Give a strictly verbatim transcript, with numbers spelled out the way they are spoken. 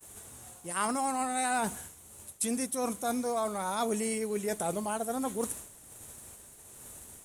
ಯಾವನೋ ಚಿಂದಿ ಚೋರ್ ತಂದು ಅವನು ಆ ಹುಲಿ ಹುಲಿ ತಂದು ಮಾಡಿದ್ರೆ ಗುರ್ತು